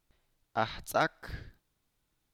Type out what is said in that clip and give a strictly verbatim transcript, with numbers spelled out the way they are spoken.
Ahtzak